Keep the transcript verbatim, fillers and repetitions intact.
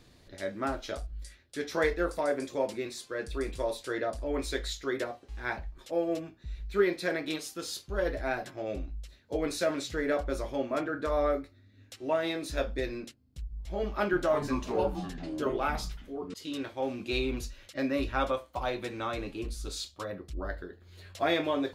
head-to-head matchup. Detroit, they're five and twelve against spread, three and twelve straight up, oh and six straight up at home, three and ten against the spread at home, oh and seven straight up as a home underdog. Lions have been home underdogs in twelve of their last fourteen home games, and they have a five and nine against the spread record. I am on the